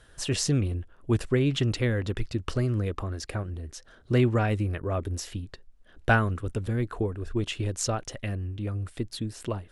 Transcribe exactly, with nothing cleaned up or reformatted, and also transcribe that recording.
Master Simeon, with rage and terror depicted plainly upon his countenance, lay writhing at Robin's feet, bound with the very cord with which he had sought to end young Fitzooth's life.